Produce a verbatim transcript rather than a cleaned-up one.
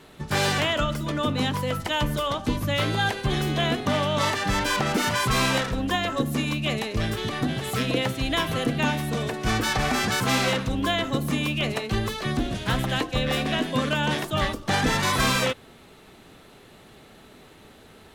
Pero tú no me haces caso, señor pendejo. Sigue pendejo, sigue, sigue sin hacer caso. Sigue pendejo, sigue, hasta que venga el porrazo.